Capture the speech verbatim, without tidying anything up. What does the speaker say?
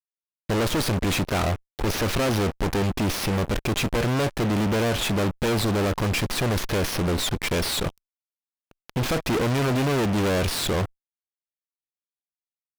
Nella sua semplicità, questa frase è potentissima perché ci permette di liberarci dal peso della concezione stessa del successo. Infatti ognuno di noi è diverso,